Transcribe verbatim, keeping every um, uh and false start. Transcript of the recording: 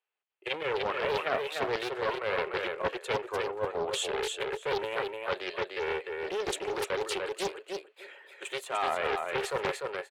Inden jeg runder af her, så vil jeg lige komme med et opdatering på nogle af vores foreninger og lige en lille smule relativt værdi. Hvis vi tager flexerne,